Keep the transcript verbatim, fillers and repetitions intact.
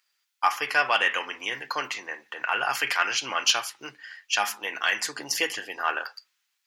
Afrika war der dominierende Kontinent, denn alle afrikanischen Mannschaften schafften den Einzug ins Viertelfinale.